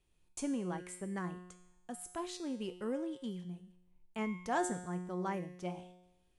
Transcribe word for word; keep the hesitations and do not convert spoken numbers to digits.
Timmy likes the night, especially the early evening, and doesn't like the light of day.